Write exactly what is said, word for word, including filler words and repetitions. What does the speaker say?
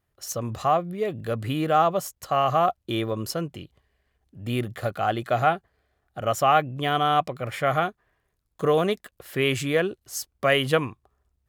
सम्भाव्यगभीरावस्थाः एवं सन्ति दीर्घकालिकः रसाज्ञानापकर्षः, chronic facial spasm